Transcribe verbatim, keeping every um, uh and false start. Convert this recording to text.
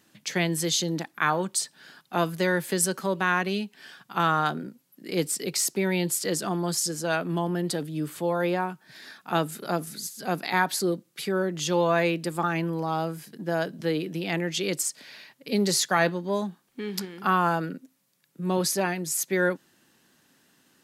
transitioned out of their physical body. Um, it's experienced as almost as a moment of euphoria, of of of absolute pure joy, divine love. The the the energy, it's indescribable. Mm-hmm. Um, most times, spirit